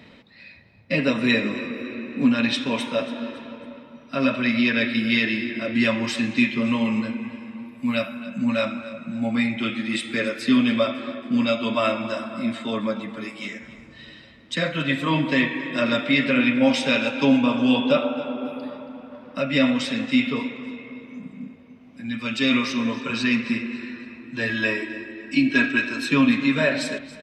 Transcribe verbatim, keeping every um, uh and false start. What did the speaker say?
È davvero una risposta alla preghiera che ieri abbiamo sentito, non una, una, un momento di disperazione, ma una domanda in forma di preghiera. Certo, di fronte alla pietra rimossa e alla tomba vuota, abbiamo sentito, nel Vangelo sono presenti delle interpretazioni diverse.